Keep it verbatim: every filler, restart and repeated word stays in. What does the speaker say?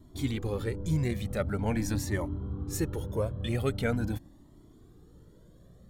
équilibrerait inévitablement les océans. C'est pourquoi les requins ne devraient